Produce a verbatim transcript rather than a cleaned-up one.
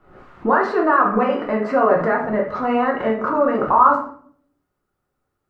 One should not wait until a definite plan, including all